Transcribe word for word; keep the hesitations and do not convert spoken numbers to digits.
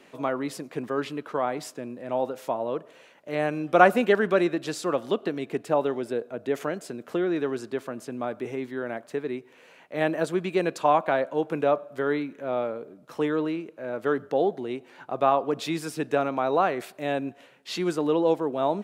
of my recent conversion to Christ and, and all that followed. And but I think everybody that just sort of looked at me could tell there was a, a difference, and clearly there was a difference in my behavior and activity. And as we began to talk, I opened up very uh, clearly, uh, very boldly about what Jesus had done in my life. And she was a little overwhelmed.